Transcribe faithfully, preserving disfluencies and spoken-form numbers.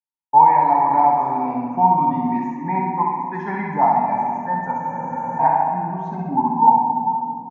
Poi ha lavorato in un fondo di investimento specializzato in assistenza strategica in Lussemburgo.